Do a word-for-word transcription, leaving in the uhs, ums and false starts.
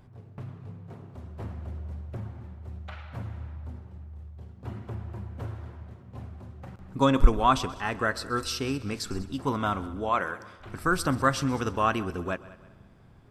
I'm going to put a wash of Agrax Earthshade mixed with an equal amount of water, but first I'm brushing over the body with a wet